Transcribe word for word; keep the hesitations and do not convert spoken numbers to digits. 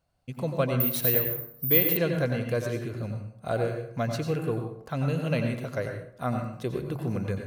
कम्पानिनि सायाव बे थिरांथानि गाज्रि गोहोम आरो मानसिफोरखौ थांनो होनायनि थाखाय आं जोबोद दुखु मोनदों।